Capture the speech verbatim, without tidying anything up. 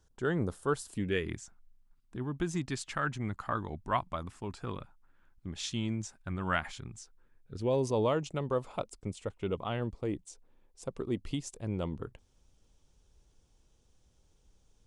During the first few days, they were busy discharging the cargo brought by the flotilla, the machines and the rations, as well as a large number of huts constructed of iron plates, separately pieced and numbered.